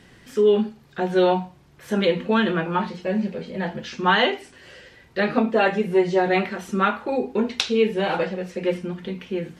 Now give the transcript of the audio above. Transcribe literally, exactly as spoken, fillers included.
So, also das haben wir in Polen immer gemacht. Ich weiß nicht, ob ihr euch erinnert, mit Schmalz. Dann kommt da diese Ziarenka Smaku und Käse. Aber ich habe jetzt vergessen, noch den Käse